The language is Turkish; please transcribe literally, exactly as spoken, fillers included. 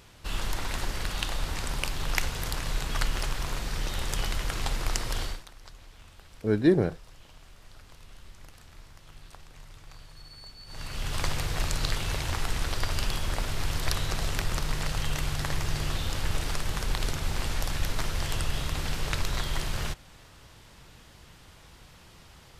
Öyle değil mi?